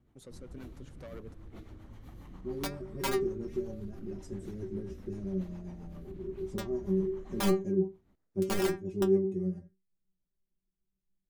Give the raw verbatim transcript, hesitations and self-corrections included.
المسلسلات اللي انت شفتها عجبتك؟ والله حاجة ثلاثة من من أحسن المسلسلات اللي أنا شفتها، وصراحة يعني حلوة حلوة، هتعجبك شوية كمان.